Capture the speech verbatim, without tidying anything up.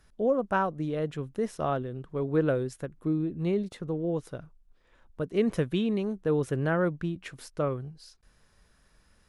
All about the edge of this island were willows that grew nearly to the water, but intervening there was a narrow beach of stones.